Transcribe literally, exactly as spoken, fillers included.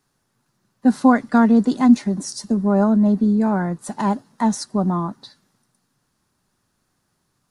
The fort guarded the entrance to the Royal Navy Yards at Esquimalt.